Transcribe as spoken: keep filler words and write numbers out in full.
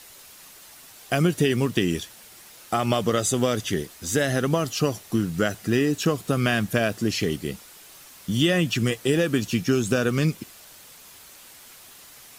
Əmir Teymur deyir, amma burası var ki, zəhrimar çox qüvvətli, çox da mənfəətli şeydir. Yiyən kimi elə bil ki, gözlərimin